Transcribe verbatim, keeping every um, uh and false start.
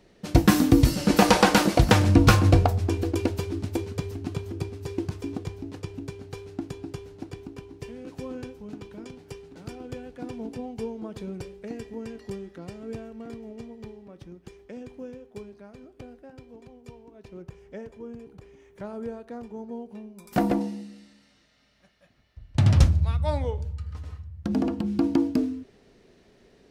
Macongo.